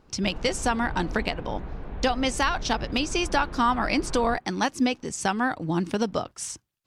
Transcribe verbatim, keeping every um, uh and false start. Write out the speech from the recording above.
to make this summer unforgettable. Don't miss out. Shop at Macy's dot com or in-store, and let's make this summer one for the books.